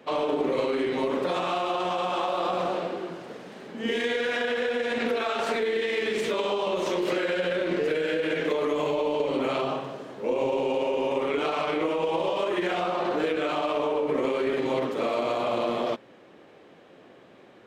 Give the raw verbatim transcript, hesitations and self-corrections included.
Auro inmortal, mientras Cristo su frente corona con la gloria del auro inmortal.